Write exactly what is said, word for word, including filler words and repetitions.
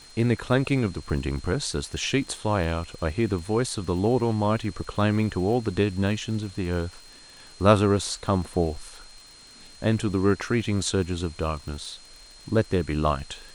In the clanking of the printing press, as the sheets fly out, I hear the voice of the Lord Almighty proclaiming to all the dead nations of the earth, Lazarus, come forth, and to the retreating surges of darkness, let there be light.